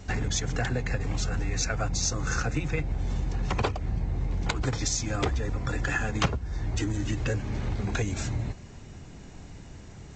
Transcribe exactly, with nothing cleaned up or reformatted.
هيلوكس يفتح لك. هذه مصانع اسعافات الصاغ خفيفه، ودرج السياره جاي بالطريقه هذه جميل جدا. المكيف